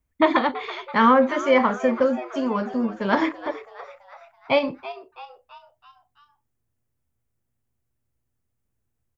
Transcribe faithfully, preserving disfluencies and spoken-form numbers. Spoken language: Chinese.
然后这些好吃都进我肚子了。哎，